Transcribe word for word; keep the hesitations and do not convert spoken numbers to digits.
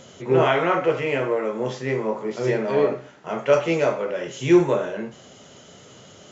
No, I'm not talking about a Muslim or Christian I mean, or I mean, I'm talking about a human